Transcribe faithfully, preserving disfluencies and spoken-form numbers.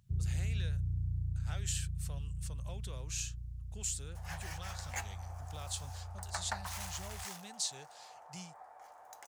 Dat hele huis van, van auto's, kosten, moet je omlaag gaan brengen. In plaats van, want er zijn gewoon zoveel mensen die